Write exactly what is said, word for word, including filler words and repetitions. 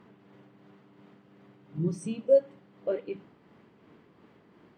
मुसीबत और